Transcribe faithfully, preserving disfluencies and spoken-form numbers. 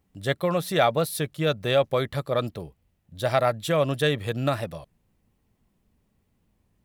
ଯେକୌଣସି ଆବଶ୍ୟକୀୟ ଦେୟ ପଇଠ କରନ୍ତୁ ଯାହା ରାଜ୍ୟ ଅନୁଯାୟୀ ଭିନ୍ନ ହେବ ।